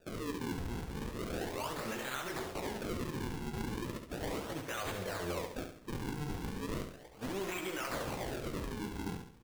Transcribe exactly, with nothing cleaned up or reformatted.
one thousand downloads.